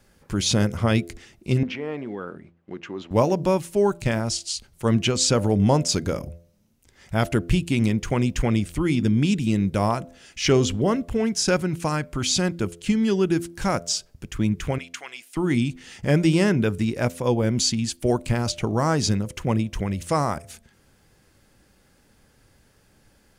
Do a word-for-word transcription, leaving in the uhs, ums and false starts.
percent hike in January, which was well above forecasts from just several months ago. After peaking in twenty twenty-three, the median dot shows one point seven five percent of cumulative cuts between twenty twenty-three and the end of the F O M C's forecast horizon of twenty twenty-five.